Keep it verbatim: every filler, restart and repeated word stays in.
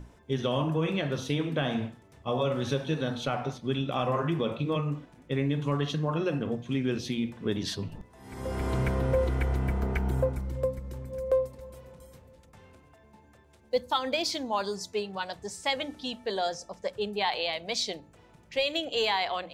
is ongoing. At the same time, our researchers and startups will are already working on an Indian foundation model, and hopefully we'll see it very soon. With foundation models being one of the seven key pillars of the India A I mission, training A I on